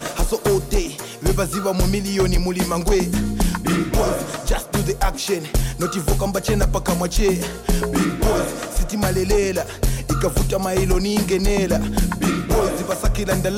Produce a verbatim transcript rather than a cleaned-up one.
hustle all day, webaziwa mu milioni mulima ngwe. Big boys, just do the action, notivoka mbachena paka mwache. Big boys, siti malelela, ikavuta mailo ni ingenela. Big boys, ibasakila ndala